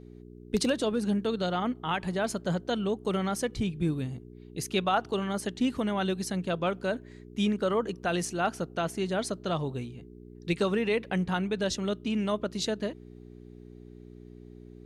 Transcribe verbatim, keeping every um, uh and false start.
पिछले चौबीस घंटों के दौरान आठ हजार सतहत्तर लोग कोरोना से ठीक भी हुए हैं। इसके बाद कोरोना से ठीक होने वालों की संख्या बढ़कर तीन करोड़ इकतालीस लाख सत्तासी हजार सत्रह हो गई है। रिकवरी रेट अंठानवे दशमलव तीन नौ प्रतिशत है।